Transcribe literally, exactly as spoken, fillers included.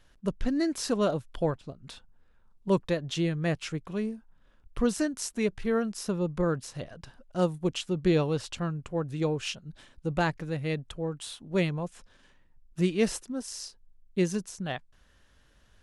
The peninsula of Portland, looked at geometrically, presents the appearance of a bird's head, of which the bill is turned toward the ocean, the back of the head towards Weymouth. The isthmus is its neck.